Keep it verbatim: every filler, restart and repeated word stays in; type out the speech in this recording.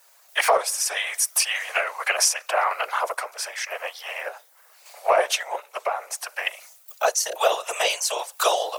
If I was to say to you, you know, we're going to sit down and have a conversation in a year, where do you want the band to be? I'd say, well, the main sort of goal